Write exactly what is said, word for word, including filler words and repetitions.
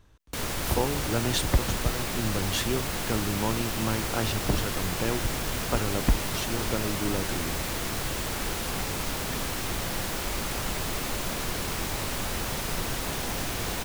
Fou la més pròspera invenció que el dimoni mai haja posat en peu per a la promoció de la idolatria.